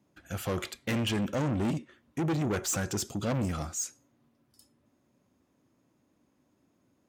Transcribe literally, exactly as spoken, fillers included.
erfolgt Engine-Only über die Website des Programmierers.